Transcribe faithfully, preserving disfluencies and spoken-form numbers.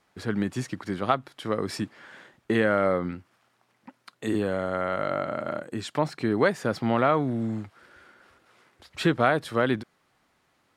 le seul métis qui écoutait du rap, tu vois, aussi. Et, euh, et, euh, et je pense que, ouais, c'est à ce moment-là où, je sais pas, tu vois, les deux,